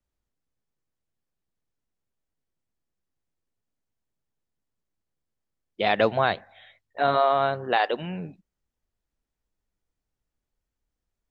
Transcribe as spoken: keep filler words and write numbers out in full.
Dạ đúng rồi. Ờ, là đúng.